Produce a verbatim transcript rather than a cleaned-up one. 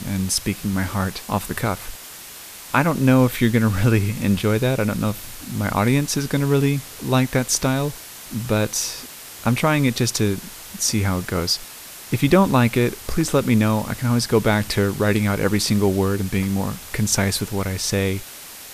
and speaking my heart off the cuff. I don't know if you're going to really enjoy that. I don't know if my audience is going to really like that style, but I'm trying it just to see how it goes. If you don't like it, please let me know. I can always go back to writing out every single word and being more concise with what I say.